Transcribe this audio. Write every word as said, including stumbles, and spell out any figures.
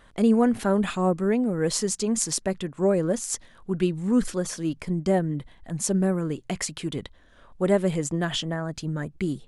Anyone found harboring or assisting suspected royalists would be ruthlessly condemned and summarily executed, whatever his nationality might be.